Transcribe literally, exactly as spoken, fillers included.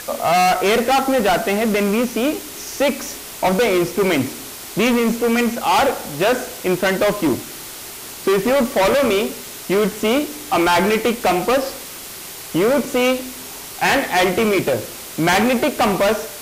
Aircraft में जाते हैं, then we C six of the instruments. These instruments are just in front of you. So if you would follow me, you would see a magnetic compass, you would see an altimeter. Magnetic compass